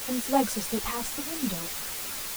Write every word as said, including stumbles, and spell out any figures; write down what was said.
and his legs as they passed the window.